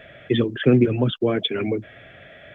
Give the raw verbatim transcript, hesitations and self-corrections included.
it's, it's going to be a must watch, and I'm